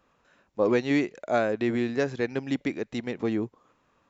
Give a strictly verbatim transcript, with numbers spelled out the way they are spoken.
but when you uh they will just randomly pick a teammate for you